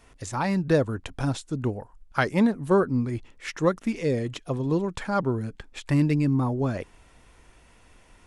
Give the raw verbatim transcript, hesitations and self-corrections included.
As I endeavored to pass the door, I inadvertently struck the edge of a little tabaret standing in my way.